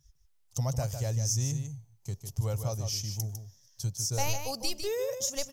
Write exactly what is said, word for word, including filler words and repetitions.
Comment tu as réalisé que tu pouvais le faire de chez vous? Tout ça? Ben, au début, je voulais